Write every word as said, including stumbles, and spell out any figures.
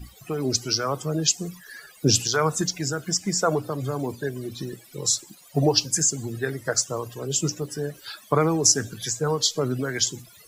той унищожава това нещо, унищожава всички записки и само там двама от неговите помощници са го видели как става това нещо, защото се правилно се е притеснявал, че това веднага ще